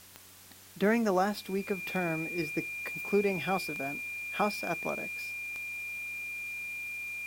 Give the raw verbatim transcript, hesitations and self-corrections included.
During the last week of term is the concluding house event, House Athletics.